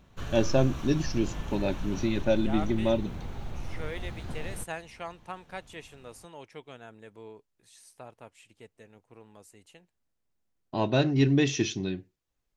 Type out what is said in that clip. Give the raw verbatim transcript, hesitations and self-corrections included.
Yani sen ne düşünüyorsun bu konu hakkında? Senin yeterli Ya bilgin abi vardır. şöyle bir kere sen şu an tam kaç yaşındasın? O çok önemli bu startup şirketlerinin kurulması için. Aa, ben yirmi beş yaşındayım.